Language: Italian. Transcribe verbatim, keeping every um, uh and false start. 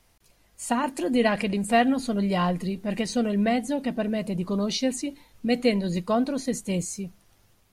Sartre dirà che l'inferno sono gli altri perché sono il mezzo che permette di conoscersi mettendosi contro se stessi.